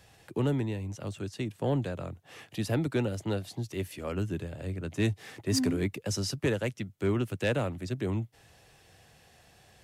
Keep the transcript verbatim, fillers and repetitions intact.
underminere hendes autoritet foran datteren. Fordi hvis han begynder sådan at synes, det er fjollet det der, ikke? Eller det, det skal mm. du ikke. Altså, så bliver det rigtig bøvlet for datteren, for så bliver hun